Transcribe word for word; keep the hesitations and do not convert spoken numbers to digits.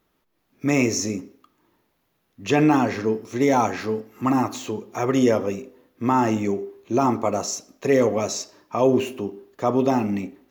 mesi, giannàgiu, friàgiu, manatzu, abriaghi, maju, làmparas, trèugas, austu, cabudanni,